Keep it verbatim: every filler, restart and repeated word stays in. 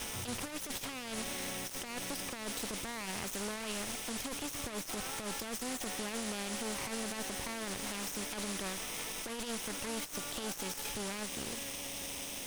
In course of time, Scott was called to the bar as a lawyer and took his place with the dozens of young men who hung about the Parliament House in Edinburgh, waiting for briefs of cases to be argued.